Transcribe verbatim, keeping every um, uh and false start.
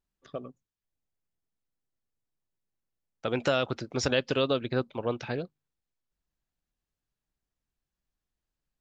خلاص. طب انت كنت مثلا لعبت رياضه قبل كده، اتمرنت حاجه؟